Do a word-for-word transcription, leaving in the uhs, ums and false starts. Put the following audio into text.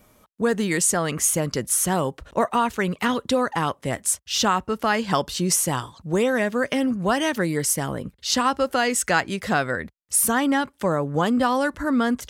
Whether you're selling scented soap or offering outdoor outfits, Shopify helps you sell. Wherever and whatever you're selling, Shopify's got you covered. Sign up for a one dollar per month